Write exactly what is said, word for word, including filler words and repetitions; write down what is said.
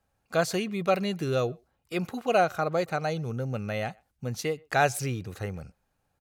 गासै बिबारनि दोआव एम्फौफोरा खारबाय थानाय नुनो मोननाया मोनसे गाज्रि नुथायमोन।